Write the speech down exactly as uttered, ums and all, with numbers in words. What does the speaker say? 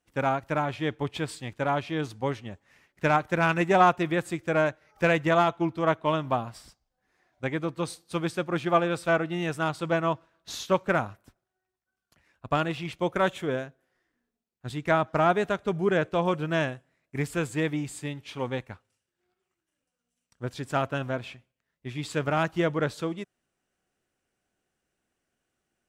která, která žije počestně, která žije zbožně, která, která nedělá ty věci, které, které dělá kultura kolem vás, tak je to to, co byste prožívali ve své rodině, znásobeno stokrát. A Pán Ježíš pokračuje a říká, právě tak to bude toho dne, kdy se zjeví Syn člověka. Ve třicátém verši. Ježíš se vrátí a bude soudit